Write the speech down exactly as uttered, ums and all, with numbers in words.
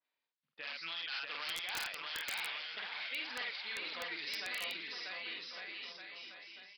Definitely not the right guy. These next few is going to be the same.